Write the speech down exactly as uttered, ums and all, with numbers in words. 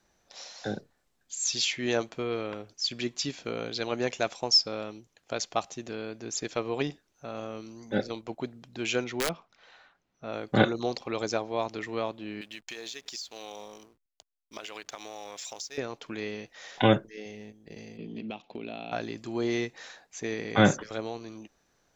Euh, Si je suis un peu euh, subjectif, euh, j'aimerais bien que la France euh, fasse partie de, de ses favoris. Euh, ouais, Ils ont beaucoup de, de jeunes joueurs, euh, comme ouais, le montre le réservoir de joueurs du, du P S G qui sont euh, majoritairement français, hein, tous les, ouais, les, les, les Barcola, les Doué, c'est, ouais, c'est vraiment une